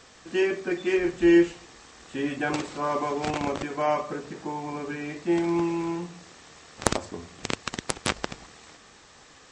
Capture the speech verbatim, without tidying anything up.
चेत कीर्चिष चीजम स्वभावमपि वा प्रतिकूलवेतिम्